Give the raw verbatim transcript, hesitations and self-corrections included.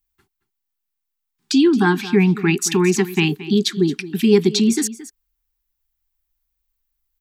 Do you love hearing great stories of faith each week via the Jesus